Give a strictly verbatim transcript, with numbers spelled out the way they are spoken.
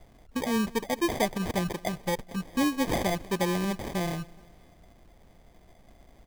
He aims with every circumstance of effort and smooth success with a loud flair.